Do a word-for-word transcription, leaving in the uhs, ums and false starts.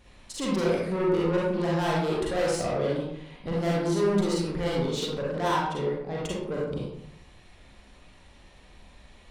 Mister Dick, who had been working to Highgate twice already, and had resumed his companionship of the doctor, I took with me.